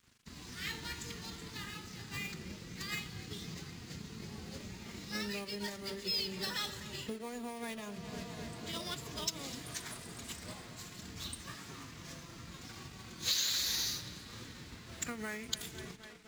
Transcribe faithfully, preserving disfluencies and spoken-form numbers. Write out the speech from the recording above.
Never, never even go. We're going home right now. He don't want to go home. All right.